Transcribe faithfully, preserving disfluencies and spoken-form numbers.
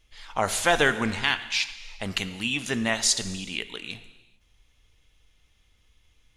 are feathered when hatched and can leave the nest immediately.